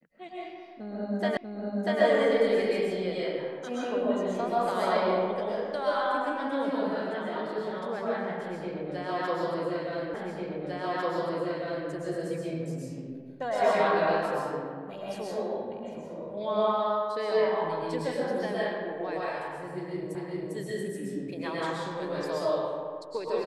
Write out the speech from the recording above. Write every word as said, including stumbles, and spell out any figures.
嗯，在在这里就可以接业了，经过你讲，傻眼，我刚对啊，听听听我朋友讲完，我突然觉得很羡慕我在澳洲的这段，羡慕我在澳洲的这段真实经历，希望我也是。没错，没错，哇，所以你就算不是在国外啦，只是自自己平常出门的时候，贵州